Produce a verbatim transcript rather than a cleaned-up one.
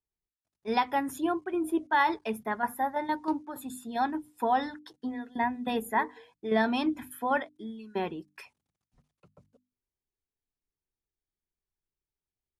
La canción principal está basada en la composición folk irlandesa "Lament for Limerick".